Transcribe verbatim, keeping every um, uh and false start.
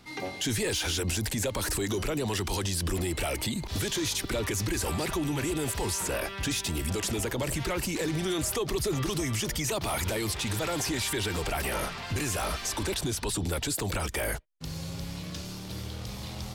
Czy wiesz, że brzydki zapach twojego prania może pochodzić z brudnej pralki? Wyczyść pralkę z Bryzą, marką numer jeden w Polsce. Czyści niewidoczne zakamarki pralki, eliminując sto procent brudu i brzydki zapach, dając ci gwarancję świeżego prania. Bryza. Skuteczny sposób na czystą pralkę.